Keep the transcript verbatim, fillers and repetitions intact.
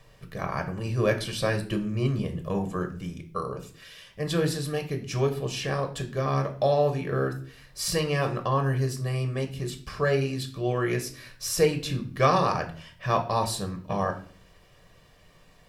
of God, and we who exercise dominion over the earth. And so he says, make a joyful shout to God, all the earth. Sing out and honor his name. Make his praise glorious. Say to God, how awesome are